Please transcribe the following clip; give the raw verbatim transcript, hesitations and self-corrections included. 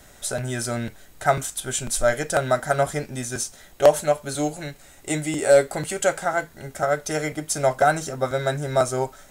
ist dann hier so ein Kampf zwischen zwei Rittern. Man kann auch hinten dieses Dorf noch besuchen. Irgendwie äh, Computercharaktere gibt es hier noch gar nicht, aber wenn man hier mal so